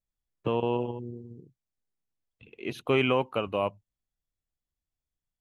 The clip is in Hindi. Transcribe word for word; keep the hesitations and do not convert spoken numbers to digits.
तो इसको ही लॉक कर दो आप।